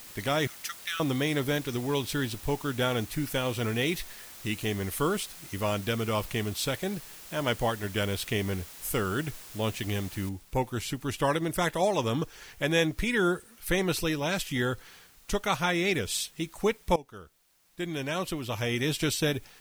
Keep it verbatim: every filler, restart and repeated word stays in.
The guy who took down the main event of the World Series of Poker down in two thousand eight, he came in first, Ivan Demidov came in second, and my partner Dennis came in third, launching him to poker superstardom. In fact, all of them. And then Peter, famously last year, took a hiatus. He quit poker. Didn't announce it was a hiatus, just said